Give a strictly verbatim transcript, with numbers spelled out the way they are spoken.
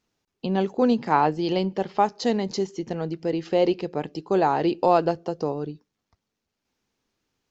In alcuni casi le interfacce necessitano di periferiche particolari o adattatori.